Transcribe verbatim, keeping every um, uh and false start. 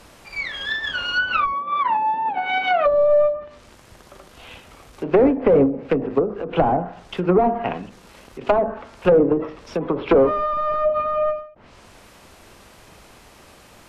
The very same principles apply to the right hand. If I play this simple stroke,